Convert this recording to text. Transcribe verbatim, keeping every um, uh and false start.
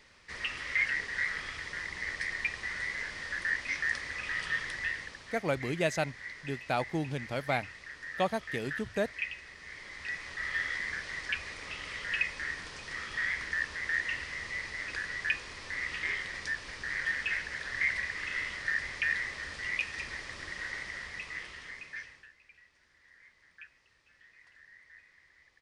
Các loại bưởi da xanh được tạo khuôn hình thỏi vàng, có khắc chữ chúc Tết.